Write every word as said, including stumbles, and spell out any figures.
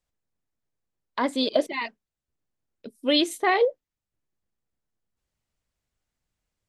Así, o sea, freestyle.